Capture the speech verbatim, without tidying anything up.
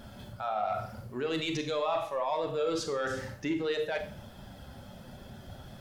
uh, really need to go up for all of those who are deeply affected